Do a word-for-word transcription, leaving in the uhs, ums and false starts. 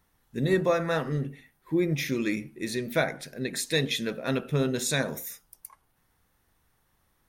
The nearby mountain Hiunchuli is in fact an extension of Annapurna South.